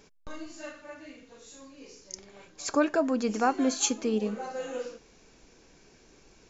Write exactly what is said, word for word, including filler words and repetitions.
сколько будет два плюс четыре